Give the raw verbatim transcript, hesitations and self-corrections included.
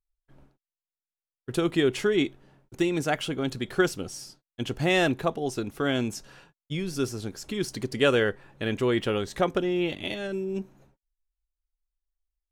For Tokyo Treat, the theme is actually going to be Christmas. In Japan, couples and friends use this as an excuse to get together and enjoy each other's company and